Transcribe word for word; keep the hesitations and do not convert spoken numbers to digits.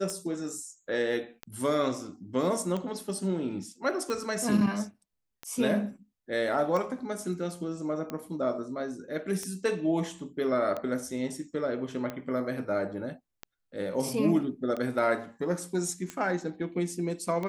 das coisas é, vãs, vãs não como se fossem ruins, mas das coisas mais simples, Aham. né? Sim. É, agora está começando a ter umas coisas mais aprofundadas, mas é preciso ter gosto pela, pela ciência e pela, eu vou chamar aqui pela verdade, né? É, Sim. orgulho pela verdade, pelas coisas que faz, né? Porque o conhecimento salva